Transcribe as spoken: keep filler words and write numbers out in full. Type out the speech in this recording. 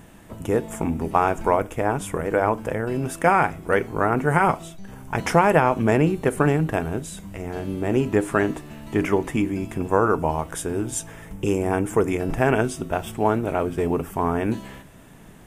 get from live broadcasts right out there in the sky, right around your house. I tried out many different antennas and many different digital T V converter boxes, and for the antennas, the best one that I was able to find